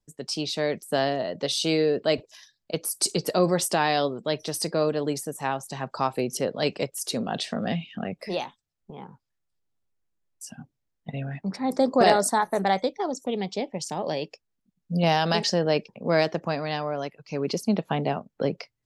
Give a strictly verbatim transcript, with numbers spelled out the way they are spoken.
the t-shirts, the the shoe, like it's it's overstyled. Like just to go to Lisa's house to have coffee, to like it's too much for me. Like yeah, yeah. So anyway, I'm trying to think what but, else happened, but I think that was pretty much it for Salt Lake. Yeah, I'm actually like we're at the point where now we're like, okay, we just need to find out like